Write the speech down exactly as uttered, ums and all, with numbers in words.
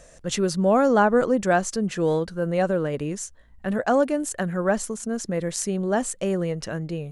but she was more elaborately dressed and jewelled than the other ladies, and her elegance and her restlessness made her seem less alien to Undine.